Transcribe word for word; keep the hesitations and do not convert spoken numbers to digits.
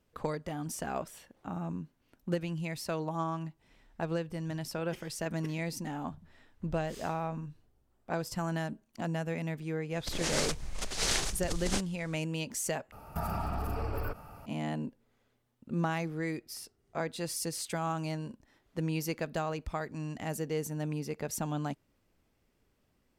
chord down south. Um, living here so long, I've lived in Minnesota for seven years now, but um, I was telling a, another interviewer yesterday that living here made me accept, and my roots are just as strong in the music of Dolly Parton as it is in the music of someone like